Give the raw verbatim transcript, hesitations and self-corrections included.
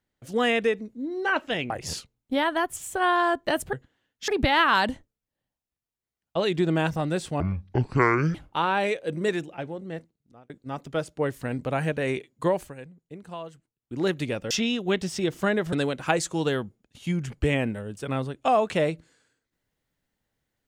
I've landed nothing. Nice. Yeah, that's uh, that's pretty, pretty bad. I'll let you do the math on this one. Okay. I admitted, I will admit, not not the best boyfriend, but I had a girlfriend in college. We lived together. She went to see a friend of hers, and they went to high school. They were huge band nerds, and I was like, oh, okay.